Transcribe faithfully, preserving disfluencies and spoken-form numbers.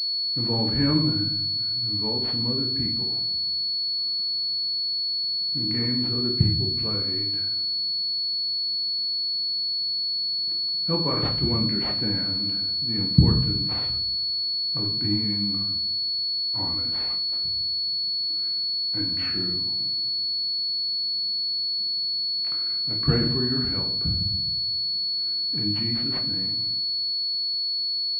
involve him and involve some other people. And games other people played. Help us to understand the importance of being honest and true. I pray for your help. In Jesus' name.